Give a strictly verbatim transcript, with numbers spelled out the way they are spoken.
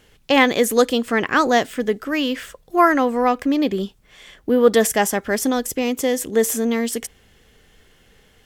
and is looking for an outlet for the grief or an overall community. We will discuss our personal experiences, listeners' experiences,